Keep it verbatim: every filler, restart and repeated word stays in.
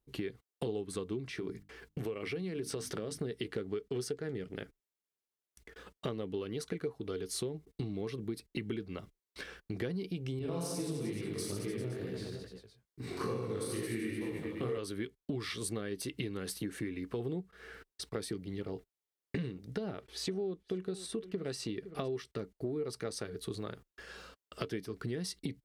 лоб задумчивый, выражение лица страстное и как бы высокомерное. Она была несколько худа лицом, может быть, и бледна. Ганя и генерал с изумлением посмотрели на князя. «Как Настя Филипповна? Разве уж знаете и Настю Филипповну?» — спросил генерал. «Да, всего только сутки в России, а уж такую раскрасавицу знаю», — ответил князь и